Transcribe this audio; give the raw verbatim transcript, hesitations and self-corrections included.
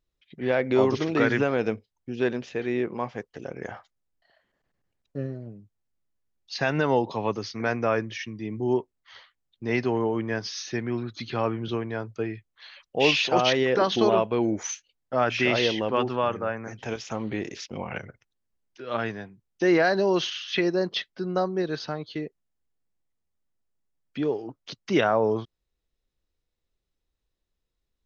Ya Abuk gördüm de garip. izlemedim. Güzelim seriyi mahvettiler ya. Hmm. Sen de mi o kafadasın? Ben de aynı düşündüğüm. Bu neydi o oynayan? Samuel Lütfi abimiz oynayan dayı. O Ş- o Şaye çıktıktan sonra LaBeouf. ha, Şaye değişik bir adı LaBeouf vardı muydu? aynen. Enteresan bir ismi var, evet. Aynen. De yani o şeyden çıktığından beri sanki bir o gitti ya o